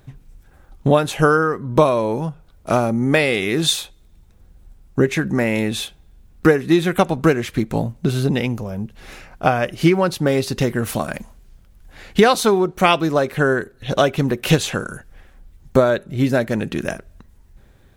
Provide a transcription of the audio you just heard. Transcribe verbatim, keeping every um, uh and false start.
wants her beau, uh, Mays, Richard Mays, Brit- these are a couple British people. This is in England. Uh, he wants Mays to take her flying. He also would probably like her, like him to kiss her, but he's not going to do that.